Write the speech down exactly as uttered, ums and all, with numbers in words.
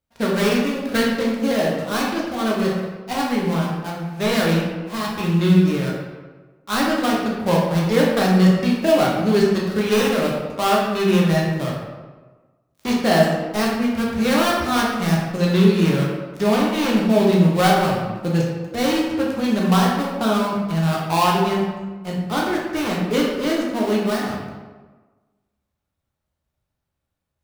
to raising Christian kids, I just want to wish everyone a very happy New Year. I would like to quote my dear friend Misty Phillip, who is the creator of Spark Media Mentor. She says, as we prepare our podcast for the new year, join me in holding reverence for the space between the microphone and our audience, and understand it is holy ground.